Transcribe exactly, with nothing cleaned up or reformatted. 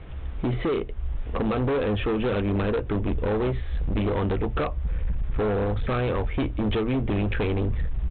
He said, "Commander and soldiers are reminded to be always be on the lookout for signs of heat injury during training."